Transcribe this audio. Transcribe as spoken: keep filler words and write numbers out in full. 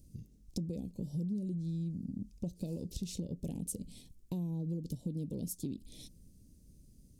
to by jako hodně lidí plakalo, přišlo o práci a bylo by to hodně bolestivý.